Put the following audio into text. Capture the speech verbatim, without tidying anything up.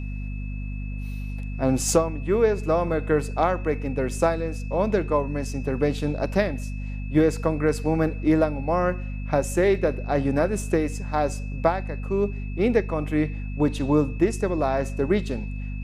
And some U S lawmakers are breaking their silence on their government's intervention attempts. U S Congresswoman Ilhan Omar has said that the United States has backed a coup in the country which will destabilize the region.